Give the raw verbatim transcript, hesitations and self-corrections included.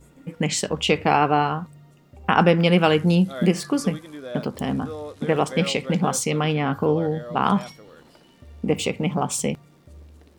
než se očekává, a aby měli validní diskuzi na to téma, kde vlastně všechny hlasy mají nějakou váhu, kde všechny hlasy